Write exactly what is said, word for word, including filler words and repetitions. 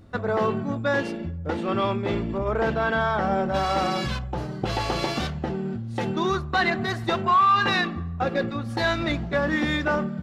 te preocupes, eso no me importa nada. Si tus parientes se oponen a que tú seas mi querida,